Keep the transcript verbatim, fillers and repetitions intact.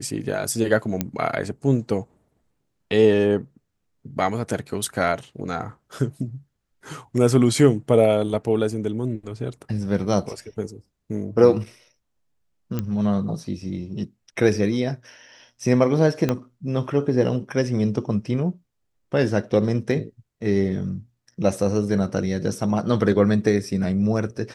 si ya se llega como a ese punto, eh, vamos a tener que buscar una, una solución para la población del mundo, ¿cierto? Es verdad. ¿Vos qué pensás? Pero, Ujú. mm, bueno, no, sí, sí, crecería. Sin embargo, sabes que no, no creo que será un crecimiento continuo. Pues actualmente eh, las tasas de natalidad ya están más. No, pero igualmente si no hay muerte.